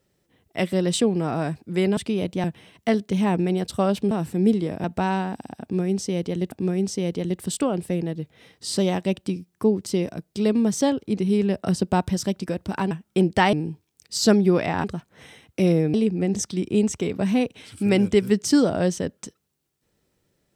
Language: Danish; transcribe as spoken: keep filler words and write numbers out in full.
af relationer og venner. Måske at jeg alt det her, men jeg tror også med familie, og jeg bare må indse, at jeg lidt må indse, at jeg er lidt for stor en fan af det. Så jeg er rigtig god til at glemme mig selv i det hele, og så bare passe rigtig godt på andre end dig, som jo er andre øh, menneskelige egenskaber at have. Men det betyder også, at